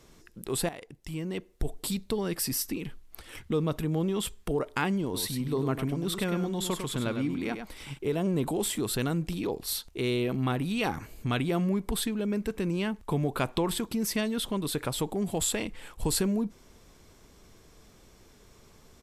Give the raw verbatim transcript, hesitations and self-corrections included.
o sea, tiene poquito de existir. Los matrimonios por años sí, y los, los matrimonios, matrimonios que vemos nosotros en la Biblia, Biblia eran negocios, eran deals. Eh, María, María muy posiblemente tenía como catorce o quince años cuando se casó con José. José muy